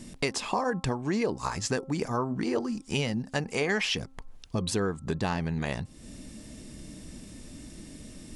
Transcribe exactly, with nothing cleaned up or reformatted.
"It's hard to realize that we are really in an airship," observed the Diamond Man.